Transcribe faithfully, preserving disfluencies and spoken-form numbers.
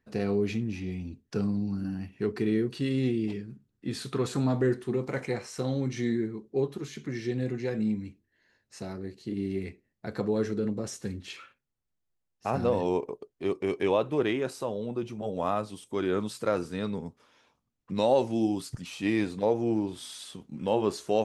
até hoje em dia. Então, é, eu creio que isso trouxe uma abertura para a criação de outros tipos de gênero de anime, sabe? Que acabou ajudando bastante, Ah, sabe? não, eu, eu, eu adorei essa onda de manhwas, os coreanos trazendo novos clichês, novos, novas formas